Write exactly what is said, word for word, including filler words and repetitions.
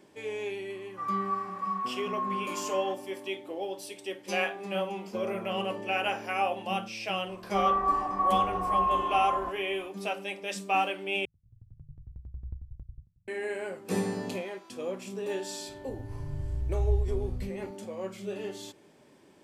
Kilo pea, sold fifty gold, sixty platinum, put it on a platter, how much uncut? Running from the lottery, oops, I think they spotted me. Can't touch this, ooh, no you can't touch this.